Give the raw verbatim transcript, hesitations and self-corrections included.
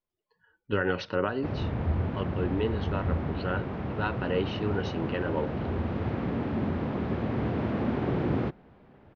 Durant els treballs, el paviment es va reposar i va aparèixer una cinquena volta.